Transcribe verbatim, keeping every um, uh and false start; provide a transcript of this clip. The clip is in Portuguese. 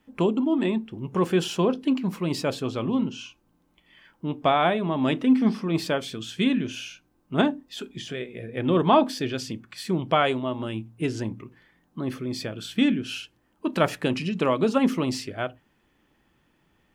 Todo momento. Um professor tem que influenciar seus alunos. Um pai, uma mãe tem que influenciar seus filhos. Não é? Isso, isso é, é normal que seja assim, porque se um pai, uma mãe, exemplo, não influenciar os filhos, o traficante de drogas vai influenciar.